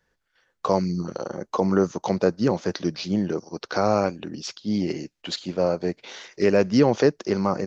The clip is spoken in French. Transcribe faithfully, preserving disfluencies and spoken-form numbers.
Comme, euh, comme, le, comme tu as dit, en fait, le gin, le vodka, le whisky et tout ce qui va avec. Et elle a dit, en fait, elle m'a,